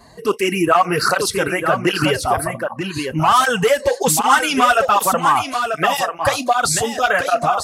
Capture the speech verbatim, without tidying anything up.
तो तेरी राह में खर्च करने का दिल भी अता फरमा, माल दे तो उस्मानी माल अता फरमा। मैं कई बार सुनता रहता था